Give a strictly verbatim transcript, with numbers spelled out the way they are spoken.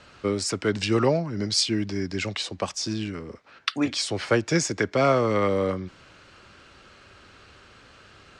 Heu, ça peut être violent et même s'il y a eu des des gens qui sont partis, heu et Oui. qui se sont fightés, c'était pas, hem